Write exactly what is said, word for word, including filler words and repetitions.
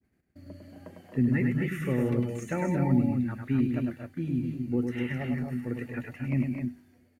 The night before the ceremony, a big party was held for the entertainment.